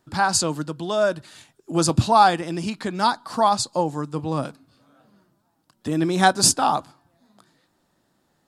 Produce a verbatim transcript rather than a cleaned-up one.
Passover, the blood was applied and he could not cross over the blood. The enemy had to stop.